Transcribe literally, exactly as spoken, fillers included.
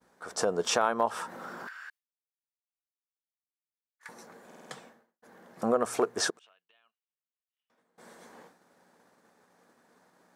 I've turned the chime off. I'm going to flip this upside